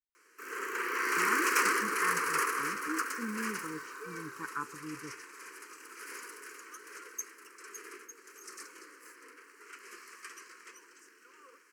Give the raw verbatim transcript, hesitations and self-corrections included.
Zum Minigolfspielen verabredet.